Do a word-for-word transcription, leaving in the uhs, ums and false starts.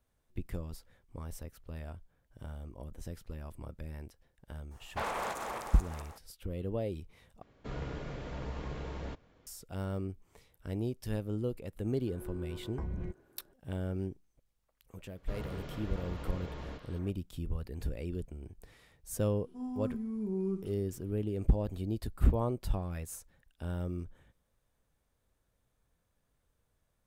because my sax player um, or the sax player of my band um, should play it straight away. Um, I need to have a look at the MIDI information, um, which I played on a keyboard. I recorded on a MIDI keyboard into Ableton. So what is really important, you need to quantize um,